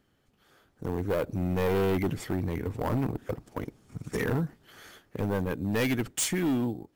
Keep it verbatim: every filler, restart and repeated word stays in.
Then we've got negative three, negative one. We've got a point there. And then at negative two,